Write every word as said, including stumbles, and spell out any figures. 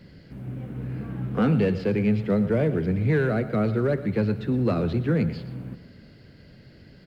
I'm dead set against drunk drivers, and here I caused a wreck because of two lousy drinks.